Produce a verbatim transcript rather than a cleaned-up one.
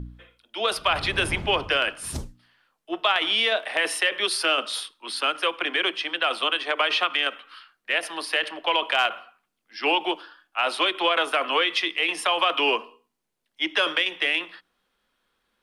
duas partidas importantes. O Bahia recebe o Santos. O Santos é o primeiro time da zona de rebaixamento, décimo sétimo colocado. Jogo às oito horas da noite em Salvador. E também tem